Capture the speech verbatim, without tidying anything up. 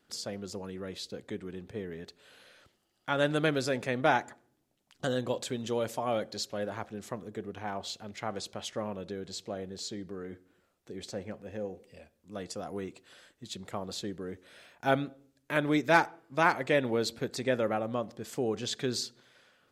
same as the one he raced at Goodwood in period. And then the members then came back and then got to enjoy a firework display that happened in front of the Goodwood house, and Travis Pastrana do a display in his Subaru that he was taking up the hill yeah. later that week, his Gymkhana Subaru. Um, and we that that again was put together about a month before, just because